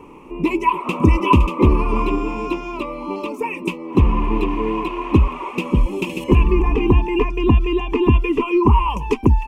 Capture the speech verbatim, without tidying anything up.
Danger, danger. Oh, say it. Let me, let me, let me, let me, let me, let me, let me show you how.